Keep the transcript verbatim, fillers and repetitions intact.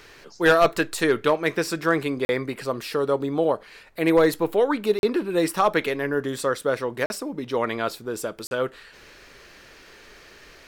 We are up to two. Don't make this a drinking game because I'm sure there'll be more. Anyways, before we get into today's topic and introduce our special guest that will be joining us for this episode,